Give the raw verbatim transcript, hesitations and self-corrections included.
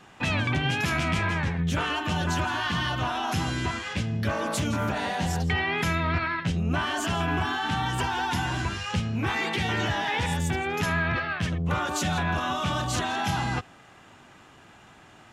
Driver, driver, go too fast. Miser, miser, make it last. Butcher, butcher.